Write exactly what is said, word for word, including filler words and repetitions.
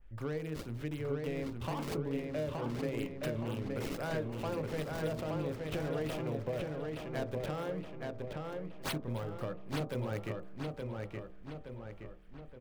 Greatest video game possibly ever made to me. Besides Final Fantasy, that's I mean it's generational, but at the time, at the time, Super Mario Kart, nothing like it, nothing like it, nothing like it, nothing.